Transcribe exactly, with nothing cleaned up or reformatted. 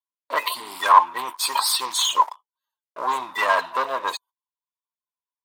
Akken iga Ṛebbi, tixsi n ssuq, win d-iɛeddan ad as